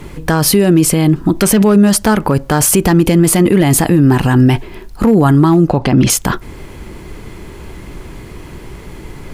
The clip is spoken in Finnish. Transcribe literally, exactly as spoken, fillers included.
syömiseen, mutta se voi myös tarkoittaa sitä, miten me sen yleensä ymmärrämme, ruoan maun kokemista.